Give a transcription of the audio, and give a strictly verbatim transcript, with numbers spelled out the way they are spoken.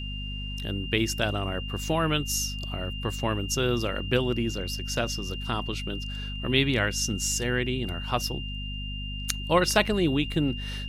and base that on our performance, our performances, our abilities, our successes, accomplishments, or maybe our sincerity and our hustle. Or secondly, we can